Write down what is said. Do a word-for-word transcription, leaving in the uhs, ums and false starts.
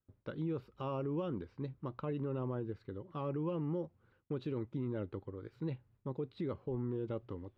イーオーエスアールワン ですね。まあ、仮の名前ですけど、アールワン ももちろん気になるところですね。まあ、こっちが本命だと思っ